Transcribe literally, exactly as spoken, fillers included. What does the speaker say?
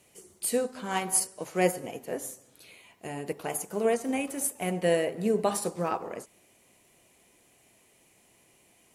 two kinds of resonators, uh, the classical resonators and the new basso bravo resonators.